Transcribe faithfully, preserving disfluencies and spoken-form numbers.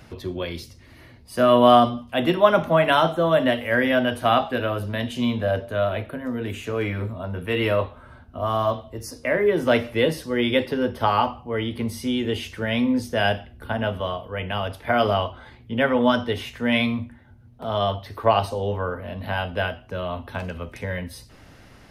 to waste. So um, I did want to point out though, in that area on the top that I was mentioning that uh, I couldn't really show you on the video, uh, it's areas like this where you get to the top where you can see the strings that kind of, uh, right now it's parallel. You never want the string uh, to cross over and have that uh, kind of appearance.